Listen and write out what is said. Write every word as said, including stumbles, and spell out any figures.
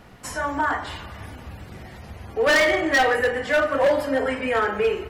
so much. What I didn't know is that the joke would ultimately be on me.